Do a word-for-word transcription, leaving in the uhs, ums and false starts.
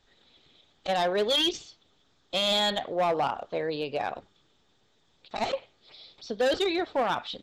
And I release, and voila, there you go. Okay? So those are your four options.